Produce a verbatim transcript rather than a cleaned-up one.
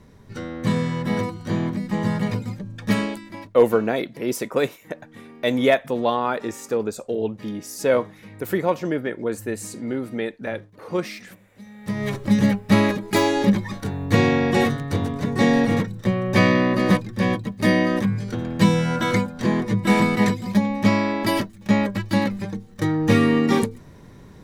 overnight, basically. And yet the law is still this old beast. So the free culture movement was this movement that pushed